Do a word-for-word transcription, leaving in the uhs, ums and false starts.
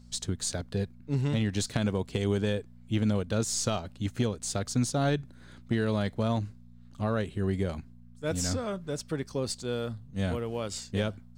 to accept it, mm-hmm. and you're just kind of okay with it, even though it does suck. You feel it sucks inside, but you're like, well, all right, here we go. That's you know? uh, that's pretty close to yeah. what it was. Yep. Yeah.